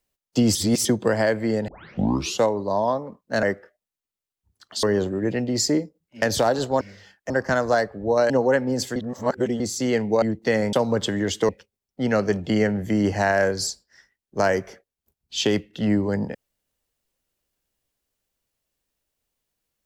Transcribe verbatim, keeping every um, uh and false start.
D C super heavy and for so long, and like story is rooted in D C. And so I just want to wonder kind of like what, you know, what it means for you to go to D C and what you think so much of your story, you know, the D M V has like shaped you and